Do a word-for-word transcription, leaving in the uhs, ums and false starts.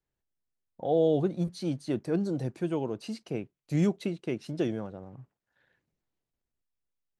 어 그 있지, 있지. 완전 대표적으로 치즈케이크 뉴욕 치즈케이크 진짜 유명하잖아.